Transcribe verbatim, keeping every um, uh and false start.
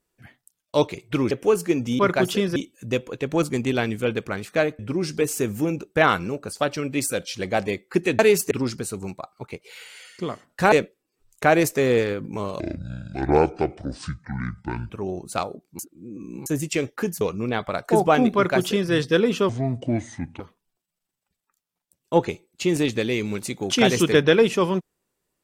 Ok, drujbe. Te poți gândi, ca să, de, te poți gândi la nivel de planificare, drujbe se vând pe an, nu? Că se face un research legat de câte care este drujbe să vând pe an. Ok. Clar. Care, care este uh, rata profitului pentru, sau să zicem câți ori, nu neapărat, câți o bani cumpăr cu cincizeci de lei și o vând cu o sută. Ok, cincizeci de lei înmulțit cu cinci sute care este, de lei și o vând